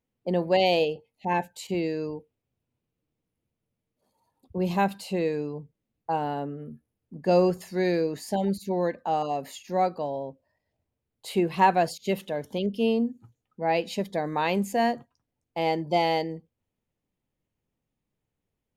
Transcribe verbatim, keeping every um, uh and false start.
in a way, have to we have to, um, go through some sort of struggle to have us shift our thinking, right? Shift our mindset, and then